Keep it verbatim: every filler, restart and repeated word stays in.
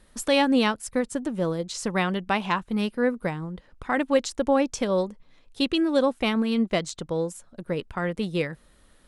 lay on the outskirts of the village, surrounded by half an acre of ground, part of which the boy tilled, keeping the little family in vegetables a great part of the year.